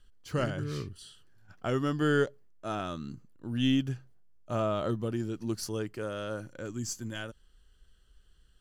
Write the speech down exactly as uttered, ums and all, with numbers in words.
Trash. I remember um, Reed, uh, our buddy that looks like uh, at least an Adam.